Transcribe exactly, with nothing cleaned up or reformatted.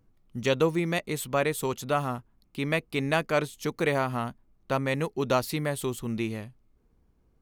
ਜਦੋਂ ਵੀ ਮੈਂ ਇਸ ਬਾਰੇ ਸੋਚਦਾ ਹਾਂ ਕਿ ਮੈਂ ਕਿੰਨਾ ਕਰਜ਼ਾ ਚੁੱਕ ਰਿਹਾ ਹਾਂ ਤਾਂ ਮੈਨੂੰ ਉਦਾਸੀ ਮਹਿਸੂਸ ਹੁੰਦੀ ਹੈ।